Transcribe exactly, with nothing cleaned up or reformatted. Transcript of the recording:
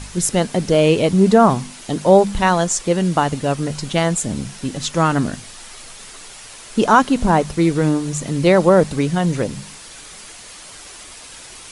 We spent a day at Meudon, an old palace given by the government to Janssen, the astronomer. He occupied three rooms, and there were three hundred.